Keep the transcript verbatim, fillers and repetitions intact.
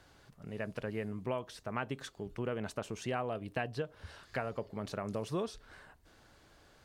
Anirem traient blocs temàtics, cultura, benestar social, habitatge, cada cop començarà un dels dos.